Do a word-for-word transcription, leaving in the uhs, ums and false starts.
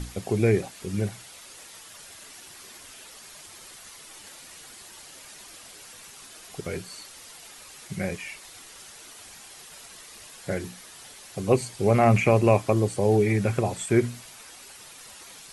الكلية المنحة. كويس، ماشي، حلو. خلصت، وانا ان شاء الله هخلص اهو، ايه داخل على الصيف.